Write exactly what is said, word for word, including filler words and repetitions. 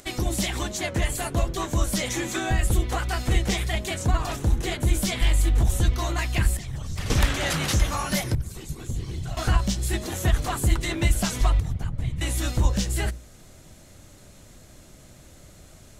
Les concerts au Tchèplès, ça dans tous vos airs. Tu veux un sous patate pépère, t'inquiète, je m'arrange pour bien te visser. C'est pour ceux qu'on a cassé. J'aime les tirs en l'air. Si je me suis mis dans le rap, c'est pour faire passer des messages, pas pour taper des œufs.